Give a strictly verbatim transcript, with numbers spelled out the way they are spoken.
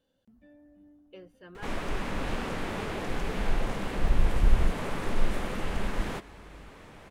El Samán.